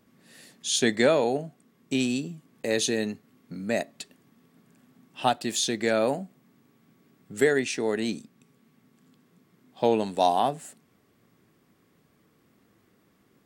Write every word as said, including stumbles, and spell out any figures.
Sego, E as in met. Hativ sego, very short E. Holam vav.